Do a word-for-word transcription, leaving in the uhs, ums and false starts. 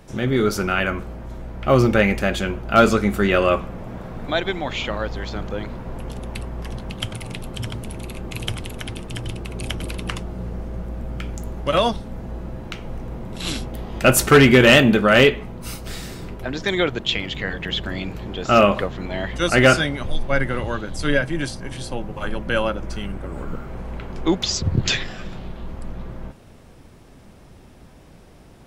Maybe it was an item. I wasn't paying attention. I was looking for yellow. Might have been more shards or something. Well, that's a pretty good end, right? I'm just gonna go to the change character screen and just oh. go from there. Just I got... saying hold Y to go to orbit. So yeah, if you just if you just hold Y, you'll bail out of the team and go to orbit. Oops.